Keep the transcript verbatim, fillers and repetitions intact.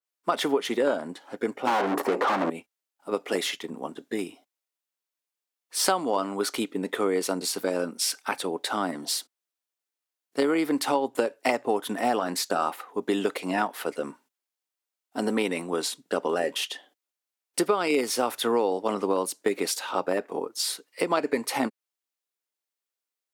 Much of what she'd earned had been ploughed into the economy of a place she didn't want to be. Someone was keeping the couriers under surveillance at all times. They were even told that airport and airline staff would be looking out for them. And the meaning was double-edged. Dubai is, after all, one of the world's biggest hub airports. It might have been tempting